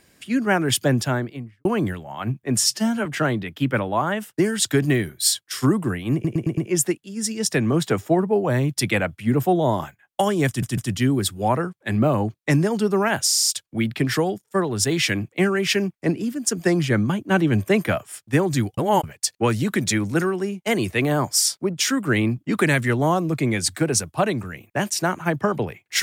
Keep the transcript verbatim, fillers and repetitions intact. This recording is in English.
If you'd rather spend time enjoying your lawn instead of trying to keep it alive, there's good news. TruGreen is the easiest and most affordable way to get a beautiful lawn. All you have to, to, to do is water and mow, and they'll do the rest. Weed control, fertilization, aeration, and even some things you might not even think of. They'll do all of it, while you can do literally anything else. With TruGreen, you can have your lawn looking as good as a putting green. That's not hyperbole.